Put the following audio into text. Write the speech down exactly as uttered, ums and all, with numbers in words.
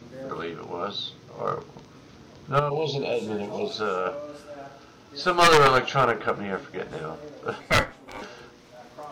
I believe it was. Or no, it wasn't Edmund. It was uh, some other electronic company. I forget now.